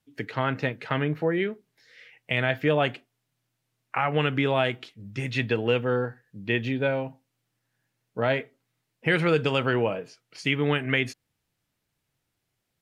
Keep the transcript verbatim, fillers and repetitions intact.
the content coming for you. And I feel like I want to be like, did you deliver? Did you though? Right? Here's where the delivery was. Steven went and made